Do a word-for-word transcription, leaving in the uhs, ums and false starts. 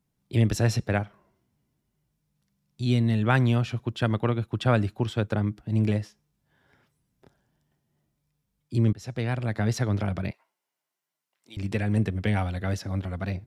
Y me empecé a desesperar. Y en el baño yo escuchaba, me acuerdo que escuchaba el discurso de Trump en inglés. Y me empecé a pegar la cabeza contra la pared. Y literalmente me pegaba la cabeza contra la pared.